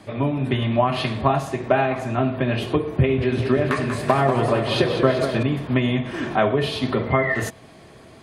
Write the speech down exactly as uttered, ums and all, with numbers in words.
A moonbeam washing plastic bags and unfinished book pages drift in spirals like shipwrecks beneath me. I wish you could part the